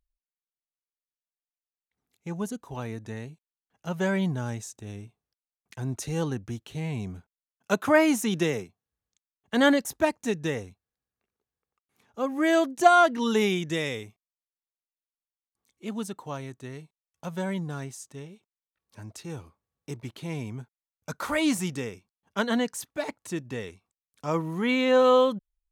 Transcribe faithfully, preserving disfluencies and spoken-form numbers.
It was a quiet day, a very nice day, until it became a crazy day, an unexpected day, a real dogly day. It was a quiet day, a very nice day, until it became a crazy day, an unexpected day, a real